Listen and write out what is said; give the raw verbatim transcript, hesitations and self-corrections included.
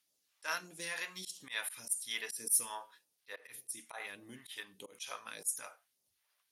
Dann wäre nicht mehr fast jede Saison der F C Bayern München Deutscher Meister.